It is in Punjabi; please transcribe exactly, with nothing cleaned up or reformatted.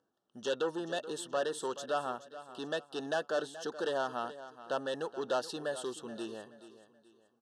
ਜਦੋਂ ਵੀ ਮੈਂ ਇਸ ਬਾਰੇ ਸੋਚਦਾ ਹਾਂ ਕਿ ਮੈਂ ਕਿੰਨਾ ਕਰਜ਼ ਚੁੱਕ ਰਿਹਾ ਹਾਂ ਤਾਂ ਮੈਨੂੰ ਉਦਾਸੀ ਮਹਿਸੂਸ ਹੁੰਦੀ ਹੈ।